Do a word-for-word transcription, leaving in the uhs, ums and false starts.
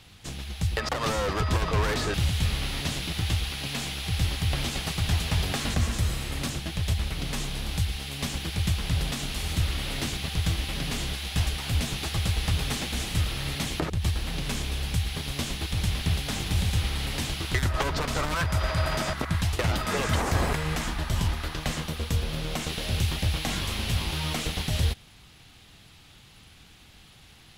in some of the local races.